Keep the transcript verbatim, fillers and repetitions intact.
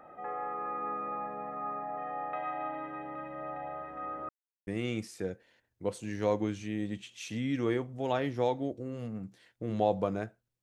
Vivência, gosto de jogos de, de tiro, aí eu vou lá e jogo um, um MOBA, né?